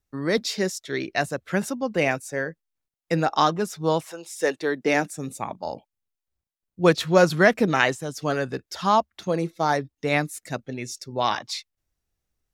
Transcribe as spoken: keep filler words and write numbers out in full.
rich history as a principal dancer in the August Wilson Center Dance Ensemble, which was recognized as one of the top twenty-five dance companies to watch.